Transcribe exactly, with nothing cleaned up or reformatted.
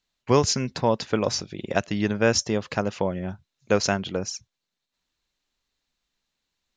Wilson taught philosophy at the University of California, Los Angeles.